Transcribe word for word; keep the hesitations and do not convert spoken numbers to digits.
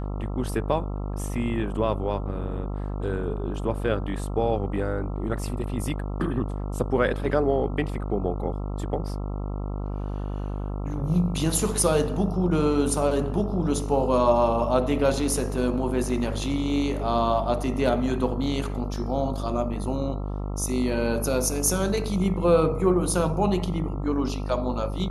Du coup, je sais pas si je dois avoir, euh, euh, je dois faire du sport ou bien une activité physique. Ça pourrait être également bénéfique pour mon corps, tu penses? Oui, bien sûr que ça aide beaucoup le, ça aide beaucoup le sport à, à dégager cette euh, mauvaise énergie, à, à t'aider à mieux dormir quand tu rentres à la maison. C'est euh, ça- c'est c'est un équilibre biolo, c'est un bon équilibre biologique à mon avis.